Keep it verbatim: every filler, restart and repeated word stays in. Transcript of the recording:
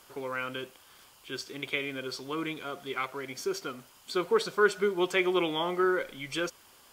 around it, just indicating that it's loading up the operating system. So of course the first boot will take a little longer. You just